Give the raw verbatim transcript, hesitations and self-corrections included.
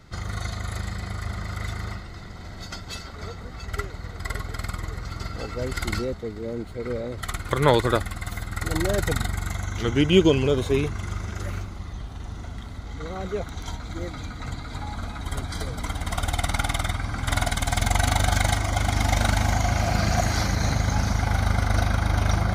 इसलिए तो जान छोड़ो है करना हो थोड़ा मैं तो मैं वीडियो कौन बना तो सही बना दिया